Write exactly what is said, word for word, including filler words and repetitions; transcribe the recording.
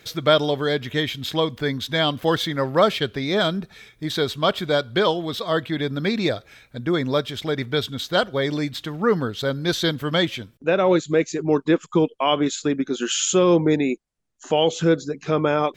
The battle over education slowed things down, forcing a rush at the end. He says much of that bill was argued in the media, and doing legislative business that way leads to rumors and misinformation. That always makes it more difficult, obviously, because there's so many falsehoods that come out.